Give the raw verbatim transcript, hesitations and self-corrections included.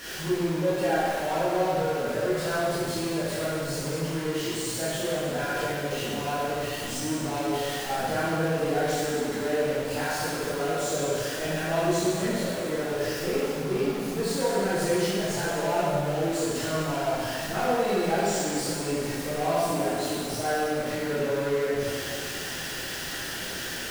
We look at Ottawa, they're a very talented team that's running into some injury issues, especially on the back end of Chicago, Zubal, uh, down the middle of the ice there with Gray and Caston with the route. So, and, and obviously things like, you know, they, they, this is an organization that's had a lot of noise and turmoil, not only in the ice recently, but off the ice with the firing of Peter Laurier.